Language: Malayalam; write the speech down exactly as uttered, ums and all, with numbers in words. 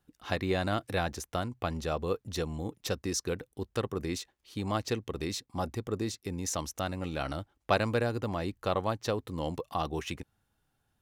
ഹരിയാന, രാജസ്ഥാൻ, പഞ്ചാബ്, ജമ്മു, ഛത്തീസ്ഗഡ്, ഉത്തർപ്രദേശ്, ഹിമാചൽ പ്രദേശ്, മധ്യപ്രദേശ് എന്നീ സംസ്ഥാനങ്ങളിലാണ് പരമ്പരാഗതമായി കർവാ ചൗത്ത് നോമ്പ് ആഘോഷിക്കുന്നത്.